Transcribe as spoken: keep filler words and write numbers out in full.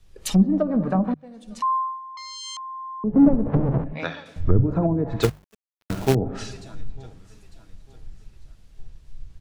정신적인 무장 상태는 좀 생각이 듭니다. 네. 외부 상황에 진짜 않고